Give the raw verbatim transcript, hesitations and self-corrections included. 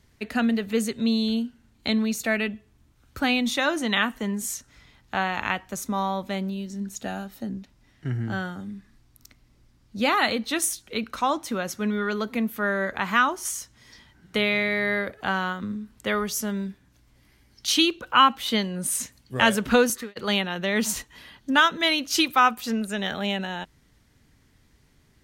coming to visit me, and we started playing shows in Athens uh, at the small venues and stuff. And mm-hmm. um, yeah, it just it called to us when we were looking for a house. There, um, there were some cheap options right. as opposed to Atlanta. There's not many cheap options in Atlanta.